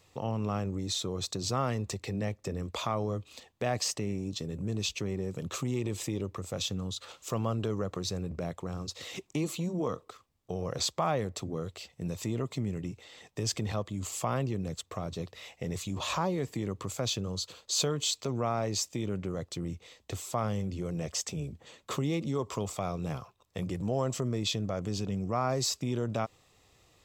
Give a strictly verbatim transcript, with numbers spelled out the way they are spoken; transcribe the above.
online resource designed to connect and empower backstage and administrative and creative theater professionals from underrepresented backgrounds. If you work or aspire to work in the theater community, this can help you find your next project. And if you hire theater professionals, search the Rise Theater Directory to find your next team. Create your profile now and get more information by visiting rise theater dot com.